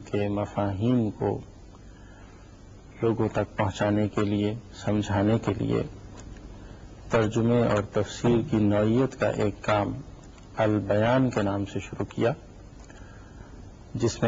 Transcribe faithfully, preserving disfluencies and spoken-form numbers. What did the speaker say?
के मफाहीम को लोगों तक पहुंचाने के लिए, समझाने के लिए तर्जुमे और तफसीर की नौइयत का एक काम अल बयान के नाम से शुरू किया, जिसमें